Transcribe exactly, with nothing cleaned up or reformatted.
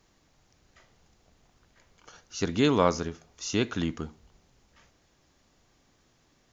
сергей лазарев все клипы